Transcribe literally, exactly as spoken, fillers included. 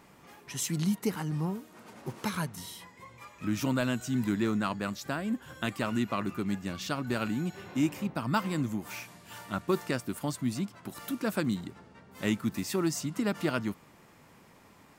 Je suis littéralement au paradis. Le journal intime de Leonard Bernstein, incarné par le comédien Charles Berling et écrit par Marianne Vourch. Un podcast de France Musique pour toute la famille. À écouter sur le site et l'appli radio.